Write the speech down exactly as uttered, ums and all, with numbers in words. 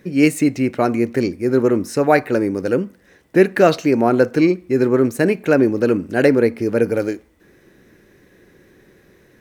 ACT பிராந்தியத்தில் எதிர்வரும் செவ்வாய்க்கிழமை முதலும் தெற்கு ஆஸ்திரேலிய மாநிலத்தில் எதிர்வரும் சனிக்கிழமை முதலும் நடைமுறைக்கு வருகிறது.